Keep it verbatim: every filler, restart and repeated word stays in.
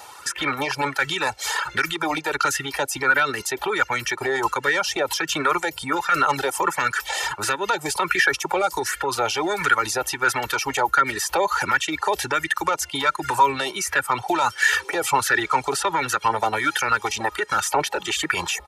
Niżnym Tagile. Drugi był lider klasyfikacji generalnej cyklu, Japończyk Ryoyu Kobayashi, a trzeci Norweg Johan Andre Forfang. W zawodach wystąpi sześciu Polaków. Poza Żyłą w rywalizacji wezmą też udział Kamil Stoch, Maciej Kot, Dawid Kubacki, Jakub Wolny i Stefan Hula. Pierwszą serię konkursową zaplanowano jutro na godzinę piętnastą czterdzieści pięć.